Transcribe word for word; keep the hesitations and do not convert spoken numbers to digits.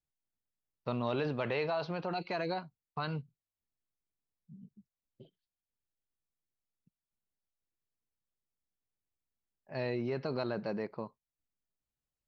तो नॉलेज बढ़ेगा, उसमें थोड़ा क्या रहेगा, फन। ये तो गलत है देखो।